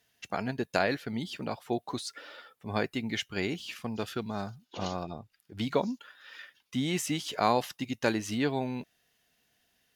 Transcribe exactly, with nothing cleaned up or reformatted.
spannende Teil für mich und auch Fokus vom heutigen Gespräch von der Firma äh, Vigon, die sich auf Digitalisierung